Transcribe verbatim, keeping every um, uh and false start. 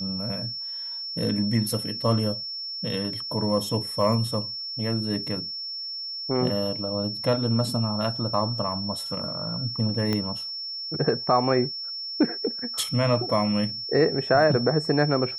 آه، البيتزا في إيطاليا، آه، الكرواسون في فرنسا، حاجات زي كده. مم. آه، لو هنتكلم مثلا على أكلة تعبر عن مصر، آه، ممكن نلاقي إيه مثلا؟ الطعمية. اشمعنى الطعمية؟ ايه، مش عارف، بحس ان احنا مش